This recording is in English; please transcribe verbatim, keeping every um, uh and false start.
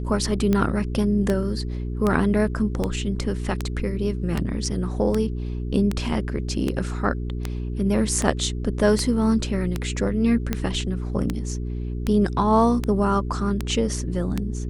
Of course, I do not reckon those who are under a compulsion to affect purity of manners and a holy integrity of heart, and they are such, but those who volunteer an extraordinary profession of holiness, being all the while conscious villains,